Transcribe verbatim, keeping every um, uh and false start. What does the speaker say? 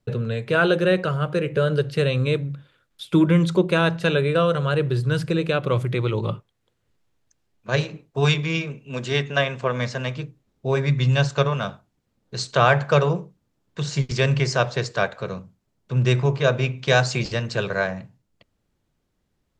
तुमने क्या लग रहा है कहाँ पे रिटर्न्स अच्छे रहेंगे, स्टूडेंट्स को क्या अच्छा लगेगा और हमारे बिजनेस के लिए क्या प्रॉफिटेबल होगा? भाई कोई भी, मुझे इतना इन्फॉर्मेशन है कि कोई भी बिजनेस करो ना, स्टार्ट करो तो सीजन के हिसाब से स्टार्ट करो। तुम देखो कि अभी क्या सीजन चल रहा है।